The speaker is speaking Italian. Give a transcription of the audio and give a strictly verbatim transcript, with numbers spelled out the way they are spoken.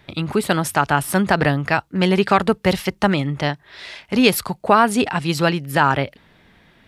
in cui sono stata a Santa Branca me le ricordo perfettamente. Riesco quasi a visualizzare